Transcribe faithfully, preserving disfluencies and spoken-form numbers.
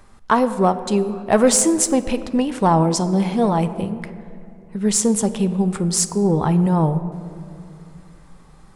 I've loved you ever since we picked mayflowers on the hill, I think. Ever since I came home from school, I know.